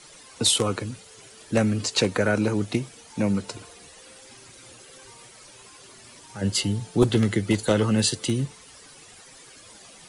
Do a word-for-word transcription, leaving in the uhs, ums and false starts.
እሷ ግን ለምን ትቸገራለህ ውዴ ነው የምትለው። አንቺ ውድ ምግብ ቤት ካልሆነ ስትይ